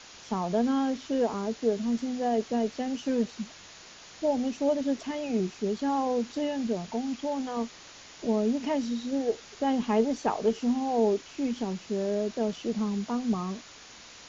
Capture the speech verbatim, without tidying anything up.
小的呢是儿子，他现在在真是我们说的是参与学校志愿者工作呢。我一开始是在孩子小的时候去小学的食堂帮忙，